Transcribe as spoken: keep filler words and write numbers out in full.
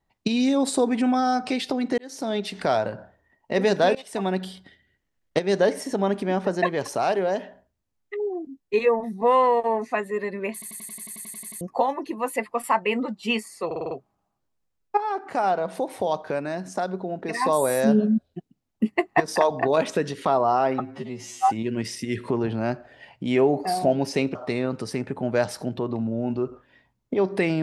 E eu soube de uma questão interessante, cara. É O verdade quê? que semana que é verdade que semana que vem vai fazer aniversário, é? Eu vou fazer aniversário. Como que você ficou sabendo disso? Ah, cara, fofoca, né? Sabe como o pessoal é? Gracinha. O pessoal gosta de falar entre si nos círculos, né? E eu, como sempre tento, sempre converso com todo mundo. Eu tenho